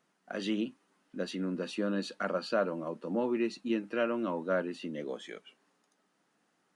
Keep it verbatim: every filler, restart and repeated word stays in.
Allí, las inundaciones arrasaron automóviles y entraron a hogares y negocios.